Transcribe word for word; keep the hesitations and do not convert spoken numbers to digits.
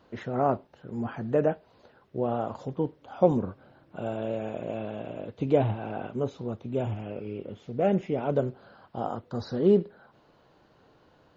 إشارات محددة وخطوط حمر تجاه مصر وتجاه السودان في عدم التصعيد.